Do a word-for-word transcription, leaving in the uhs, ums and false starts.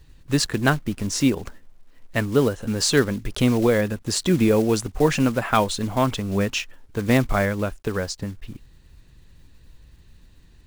This could not be concealed, and Lilith and the servant became aware that the studio was the portion of the house in haunting which the vampire left the rest in peace.